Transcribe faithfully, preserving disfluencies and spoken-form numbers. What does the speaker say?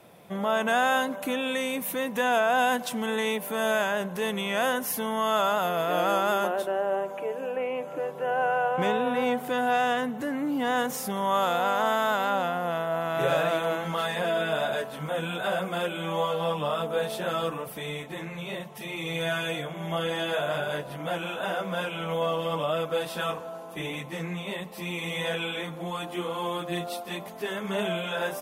أنا كل فداك من اللي في الدنيا سواك، أنا كل فداك من اللي في الدنيا سواك. يا يما يا أجمل أمل وأغلى بشر في دنيتي، يا يما يا أجمل أمل وأغلى بشر في دنيتي، اللي بوجودك تكتمل